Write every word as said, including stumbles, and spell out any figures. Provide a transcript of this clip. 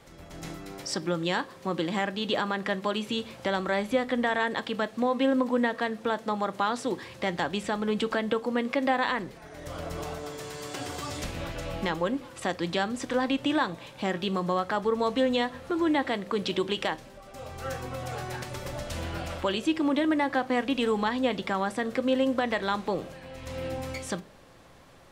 Sebelumnya, mobil Herdi diamankan polisi dalam razia kendaraan akibat mobil menggunakan plat nomor palsu dan tak bisa menunjukkan dokumen kendaraan. Namun, satu jam setelah ditilang, Herdi membawa kabur mobilnya menggunakan kunci duplikat. Polisi kemudian menangkap Herdi di rumahnya di kawasan Kemiling, Bandar Lampung.